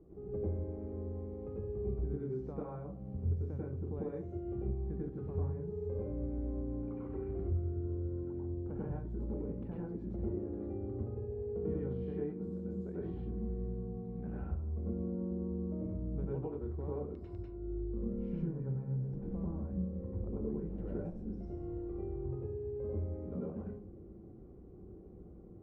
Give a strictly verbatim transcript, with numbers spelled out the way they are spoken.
Is it a style? A sense of place? Is it defiance? Perhaps it's the way it catches his head. Feels shapeless sensation. No. Then look at clothes. Surely a man is defined by the way he dresses.